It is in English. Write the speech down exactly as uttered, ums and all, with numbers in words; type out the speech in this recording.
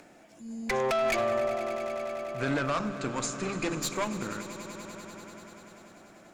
The Levante was still getting stronger.